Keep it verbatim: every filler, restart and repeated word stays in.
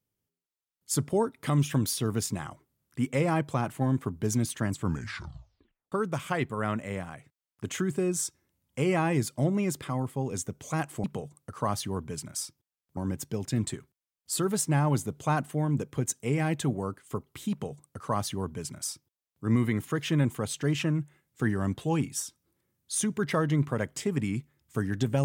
Support comes from ServiceNow, the A I platform for business transformation. Heard the hype around A I. The truth is, A I is only as powerful as the platform people across your business, or it's built into. ServiceNow is the platform that puts A I to work for people across your business, removing friction and frustration for your employees, supercharging productivity for your developers.